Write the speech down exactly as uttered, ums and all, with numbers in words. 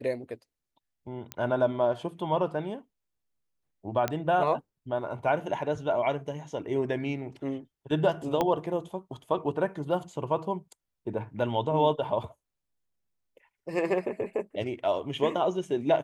رام وكده. مم. انا لما شفته مره تانية وبعدين بقى، اه. ما أنا انت عارف الاحداث بقى وعارف ده هيحصل ايه وده مين، امم. وتبدا امم. تدور كده وتفك وتفك وتركز بقى في تصرفاتهم. ايه ده ده الموضوع امم. واضح اهو. يعني آه، مش واضح قصدي، بس لا